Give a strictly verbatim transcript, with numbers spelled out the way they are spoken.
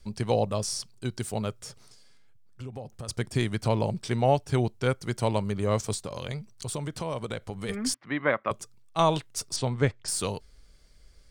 till vardags utifrån ett globalt perspektiv. Vi talar om klimathotet, vi talar om miljöförstöring. Och som vi tar över det på växt, mm. vi vet att allt som växer